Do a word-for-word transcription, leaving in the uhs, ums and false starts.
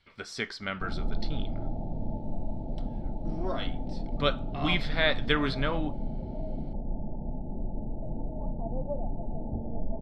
the six members of the team. Right. But um, we've had... There was no...